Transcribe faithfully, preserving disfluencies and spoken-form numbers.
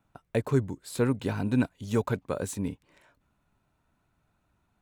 ꯑꯩꯈꯣꯏꯕꯨ ꯁꯔꯨꯛ ꯌꯥꯍꯟꯗꯨꯅ ꯌꯣꯛꯈꯠꯄ ꯑꯁꯤꯅꯤ꯫